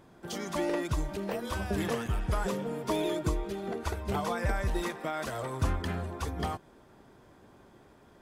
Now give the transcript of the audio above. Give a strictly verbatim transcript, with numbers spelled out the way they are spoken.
Chubego, we man a time Chubego. Now I dey para.